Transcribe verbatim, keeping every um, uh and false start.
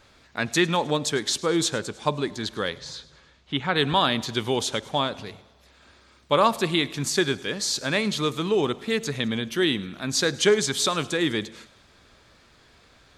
and did not want to expose her to public disgrace. He had in mind to divorce her quietly. But after he had considered this, an angel of the Lord appeared to him in a dream and said, "Joseph, son of David,